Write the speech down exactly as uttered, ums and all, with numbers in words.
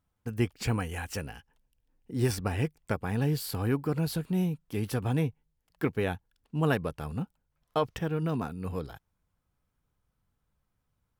हार्दिक क्षमा याचना! यसबाहेक तपाईँलाई सहयोग गर्न सक्ने केही छ भने कृपया मलाई बताउन अफ्ठ्यारो नमान्नुहोला।